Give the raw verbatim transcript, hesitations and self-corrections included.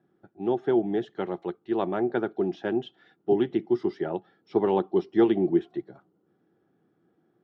no feu més que reflectir la manca de consens polític-social sobre la qüestió lingüística.